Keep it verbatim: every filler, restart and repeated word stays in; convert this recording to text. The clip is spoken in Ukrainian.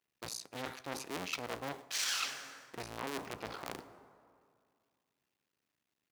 як хтось інший робив і знову притихав.